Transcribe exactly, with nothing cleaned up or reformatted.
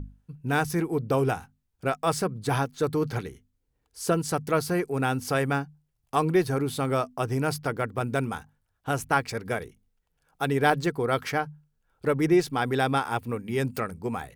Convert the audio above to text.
नासिर उद दौला र असफ जाह चतुर्थले सन् सत्र सय उनान्सयमा अङ्ग्रेजहरूसँग अधीनस्थ गठबन्धनमा हस्ताक्षर गरे अनि राज्यको रक्षा र विदेश मामिलामा आफ्नो नियन्त्रण गुमाए।